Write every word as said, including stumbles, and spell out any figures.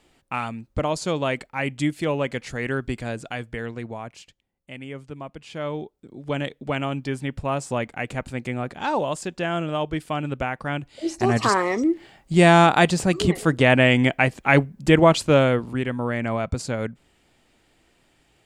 Um, but also, like, I do feel like a traitor because I've barely watched any of the Muppet Show when it went on Disney Plus. Like, I kept thinking, like, oh, I'll sit down and that'll be fun in the background. There's still and I time. Just, yeah, I just like keep forgetting. I I did watch the Rita Moreno episode.